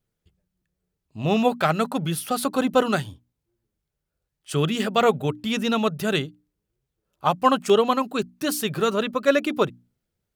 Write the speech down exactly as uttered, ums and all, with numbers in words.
ମୁଁ ମୋ କାନକୁ ବିଶ୍ୱାସ କରିପାରୁ ନାହିଁ! ଚୋରି ହେବାର ଗୋଟିଏ ଦିନ ମଧ୍ୟରେ ଆପଣ ଚୋରମାନଙ୍କୁ ଏତେ ଶୀଘ୍ର ଧରିପକାଇଲେ କିପରି?